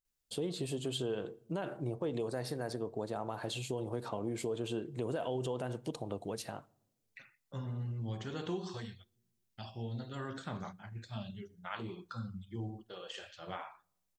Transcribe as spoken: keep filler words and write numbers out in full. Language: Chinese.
所以其实就是，那你会留在现在这个国家吗？还是说你会考虑说就是留在欧洲，但是不同的国家？嗯，我觉得都可以吧。然后那到时候看吧，还是看就是哪里有更优的选择吧。